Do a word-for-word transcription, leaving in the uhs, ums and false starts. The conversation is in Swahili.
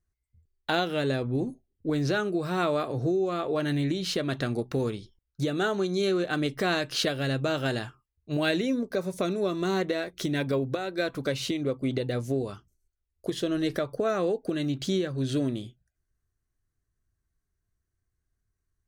Aghlabu, wenzangu hawa huwa wananilisha matango pori. Jamaa mwenyewe amekaa kishaghalabaghala. Mwalimu kafafanua mada kinagaubaga tukashindwa kuidadavua. Kusononeka kwao kunanitia huzuni.